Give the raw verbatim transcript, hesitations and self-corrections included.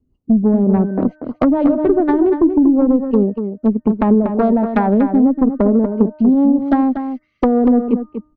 Bueno, pues, o sea, yo personalmente sí digo de que, pues, que está loco de la cabeza, ¿no? Por todo lo que piensa, todo lo que